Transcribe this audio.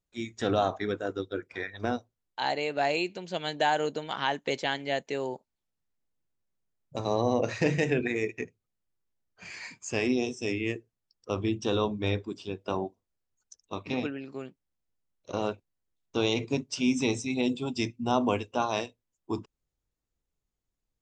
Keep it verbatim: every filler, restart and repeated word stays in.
कि चलो आप ही बता दो करके, है ना। अरे भाई तुम समझदार हो, तुम हाल पहचान जाते हो। हाँ अरे, सही है सही है। अभी चलो मैं पूछ लेता हूँ। ओके। बिल्कुल बिल्कुल। अ, तो एक चीज ऐसी है जो जितना बढ़ता है